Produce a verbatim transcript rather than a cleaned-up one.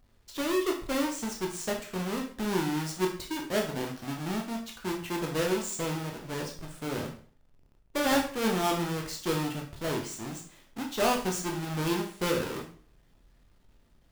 Stranger places with such remote beings would too evidently leave each creature the very same that it was before. But after a nominal exchange of places, each office would remain thorough.